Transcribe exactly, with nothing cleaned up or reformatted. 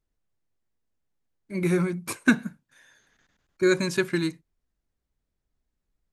جامد. كده اتنين صفر ليك.